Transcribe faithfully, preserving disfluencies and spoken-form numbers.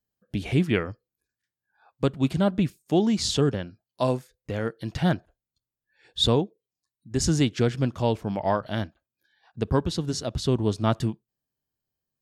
behavior, but we cannot be fully certain of their intent. So this is a judgment call from our end. The purpose of this episode was not to